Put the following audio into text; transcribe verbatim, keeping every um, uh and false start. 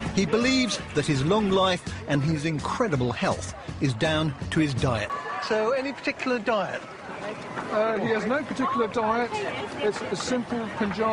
He believes that his long life and his incredible health is down to his diet. So, any particular diet? Uh, he has no particular diet. It's a simple Punjabi.